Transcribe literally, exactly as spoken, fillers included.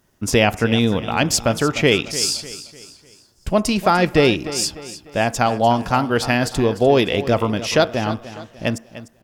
Wednesday afternoon, I'm Spencer Chase. twenty-five days. That's how long Congress has to avoid a government shutdown and